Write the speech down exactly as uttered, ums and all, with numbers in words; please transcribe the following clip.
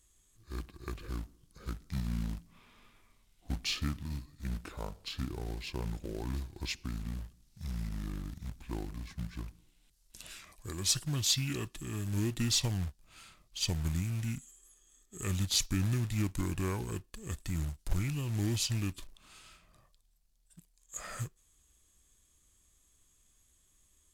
at, at have, have givet hotellet en karakter og også en rolle at spille i, øh, i plottet, synes jeg. Og ellers så kan man sige, at øh, noget af det, som, som vel egentlig er lidt spændende ved de her bøger, det er jo, at, at det er jo på en eller anden måde sådan lidt